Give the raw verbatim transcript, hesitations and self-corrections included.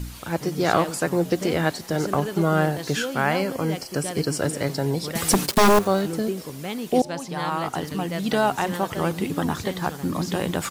Hattet ihr auch, sagen wir bitte, ihr hattet dann auch mal Geschrei und dass ihr das als Eltern nicht akzeptieren wolltet? Oh ja, als mal wieder einfach Leute übernachtet hatten und da in der